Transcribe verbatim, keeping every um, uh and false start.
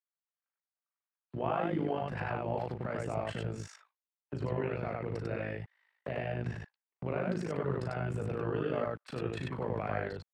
why you want to have multiple price options is what we're going to talk about today. And what I've discovered over time is that there really are sort of two core buyers.